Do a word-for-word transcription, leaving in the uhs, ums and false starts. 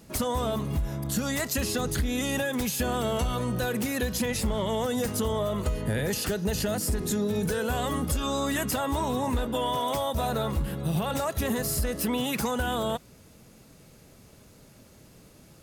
تو هم توی چشات خیره میشم، درگیر چشمای تو هم، عشقت نشسته تو دلم، توی تموم باورم، حالا که حست میکنم